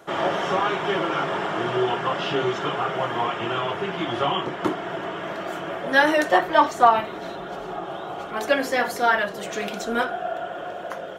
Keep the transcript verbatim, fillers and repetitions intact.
Offside given up. Oh, I'm not sure he's got that one right, you know. I think he was on. No, he was definitely offside. I was going to say offside, I was just drinking something.